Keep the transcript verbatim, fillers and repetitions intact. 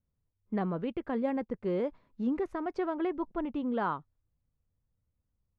நம்ம வீட்டு கல்யாணத்துக்கு இங்க சமைச்சவங்களே புக் பண்ணிட்டீங்களா?